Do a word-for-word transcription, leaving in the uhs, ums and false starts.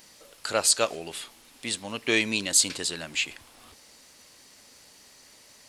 kraska olub. Biz bunu döymə ilə sintez eləmişik.